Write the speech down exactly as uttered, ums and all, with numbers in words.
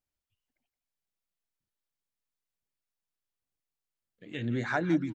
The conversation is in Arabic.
يعني بيحلي بي...